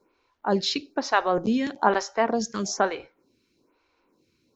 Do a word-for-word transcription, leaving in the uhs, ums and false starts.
El xic passava el dia a les terres del Saler.